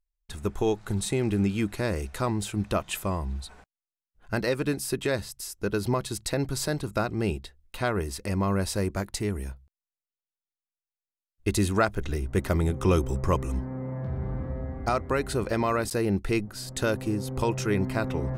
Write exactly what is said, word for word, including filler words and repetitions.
of the pork consumed in the U K comes from Dutch farms, and evidence suggests that as much as ten percent of that meat carries M R S A bacteria. It is rapidly becoming a global problem. Outbreaks of M R S A in pigs, turkeys, poultry and cattle